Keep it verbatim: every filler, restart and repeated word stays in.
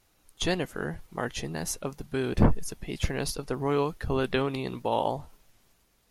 Jennifer, Marchioness of the Bute, is a patroness of the Royal Caledonian Ball.